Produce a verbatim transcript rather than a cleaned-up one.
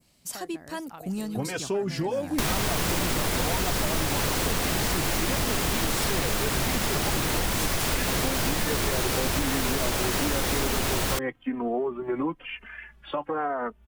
삽입한 공연 형식이었고 começou o jogo e aqui no onze minutos só para